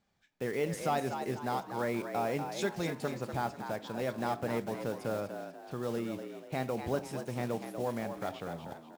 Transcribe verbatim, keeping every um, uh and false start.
Their inside is, is not great, uh, in, strictly in terms of pass protection. They have not been able to, to, to really handle blitzes, to handle four-man pressure anymore.